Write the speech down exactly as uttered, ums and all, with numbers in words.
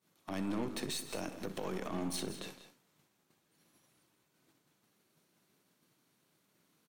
I noticed that, the boy answered.